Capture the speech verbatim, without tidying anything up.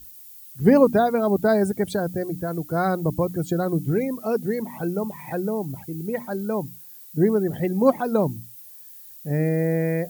גבירותיי ורבותיי, איזה כיף שאתם איתנו כאן בפודקאסט שלנו Dream a Dream, חלום חלום, חלמי חלום, Dream a Dream, חלמו חלום. Uh,